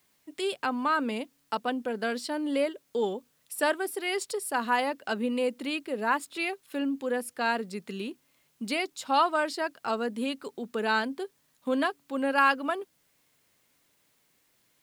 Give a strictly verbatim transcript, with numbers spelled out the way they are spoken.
ती अम्मामे अपन प्रदर्शन लेल ओ सर्वश्रेष्ठ सहायक अभिनेत्रीक राष्ट्रीय फिल्म पुरस्कार जीतलीह, जे छओ वर्षक अवधिक उपरान्त हुनक पुनरागमन।